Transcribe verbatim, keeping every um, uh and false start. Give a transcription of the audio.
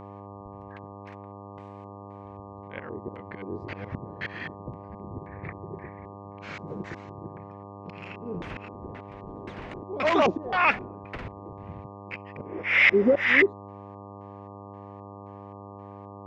There we go, good as new. Oh, fuck! Is that you?